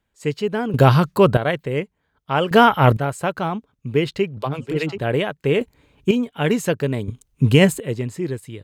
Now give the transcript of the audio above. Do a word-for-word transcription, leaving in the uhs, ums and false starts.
ᱥᱮᱪᱮᱫᱟᱱ ᱜᱟᱦᱟᱠ ᱠᱚ ᱫᱟᱨᱟᱭᱛᱮ ᱟᱞᱜᱟ ᱟᱨᱫᱟᱥ ᱥᱟᱠᱟᱢ ᱵᱮᱥᱴᱷᱤᱠ ᱵᱟᱝ ᱯᱮᱨᱮᱡ ᱫᱟᱲᱮᱭᱟᱜ ᱛᱮ ᱤᱧ ᱟᱹᱲᱤᱥ ᱟᱠᱟᱱᱟᱧ ᱾ (ᱜᱮᱥ ᱮᱡᱮᱱᱥᱤ ᱨᱟᱹᱥᱤᱭᱟᱹ)